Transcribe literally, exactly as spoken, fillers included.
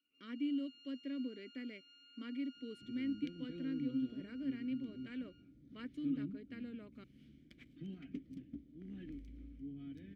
आदीं लोक पत्रां बरयताले, मागीर पोस्टमॅन ती पत्रां घेवन घरा घरांनी भोंवतालो, वाचून दाखयतालो लोकांक.